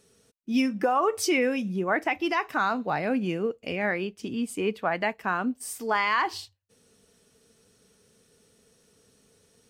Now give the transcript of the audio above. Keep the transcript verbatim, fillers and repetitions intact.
You go to youaretechy.com, Y O U A R E T E C H Y dot com slash